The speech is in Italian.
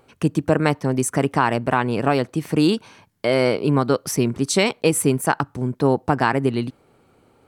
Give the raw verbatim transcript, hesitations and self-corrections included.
che ti permettono di scaricare brani royalty free eh, in modo semplice e senza appunto pagare delle